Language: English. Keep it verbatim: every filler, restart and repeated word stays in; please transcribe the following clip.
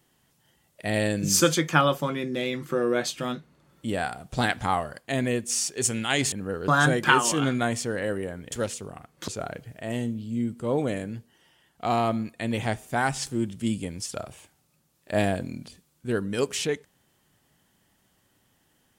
And it's such a California name for a restaurant. Yeah, Plant Power. And it's it's a nice in River. Plant it's like, Power. It's in a nicer area and it's restaurant side. And you go in um, and they have fast food vegan stuff. And their milkshake.